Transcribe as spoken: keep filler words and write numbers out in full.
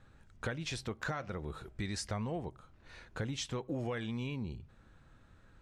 количество кадровых перестановок, количество увольнений